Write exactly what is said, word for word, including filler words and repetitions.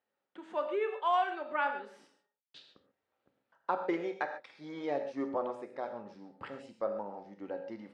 to forgive all your brothers. Appelez à crier à Dieu pendant ces quarante jours, principalement en vue de la délivrance